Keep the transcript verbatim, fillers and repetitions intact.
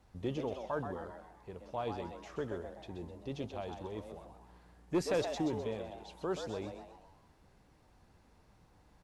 digital hardware, it applies a trigger to the digitized waveform. This has two advantages. Firstly,